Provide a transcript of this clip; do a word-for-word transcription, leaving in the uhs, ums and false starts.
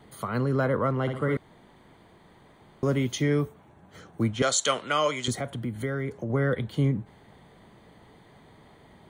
finally let it run like crazy. Too. We just don't know. You just have to be very aware and keen.